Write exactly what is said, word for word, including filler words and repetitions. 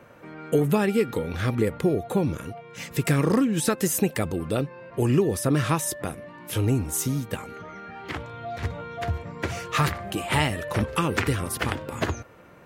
Och varje gång han blev påkommen fick han rusa till snickarboden och låsa med haspen från insidan. Hack i häl kom alltid hans pappa.